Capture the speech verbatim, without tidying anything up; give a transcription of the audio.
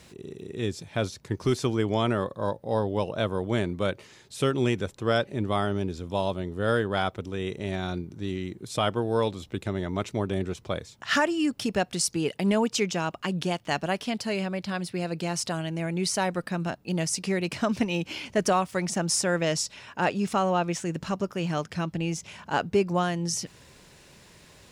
is has conclusively won or, or, or will ever win. But certainly the threat environment is evolving very rapidly, and the cyber world is becoming a much more dangerous place. How do you keep up to speed? I know it's your job. I get that. But I can't tell you how many times we have a guest on and they're a new cyber com- you know, security company that's offering some service. Uh, you follow, obviously, the publicly held companies, uh, big ones.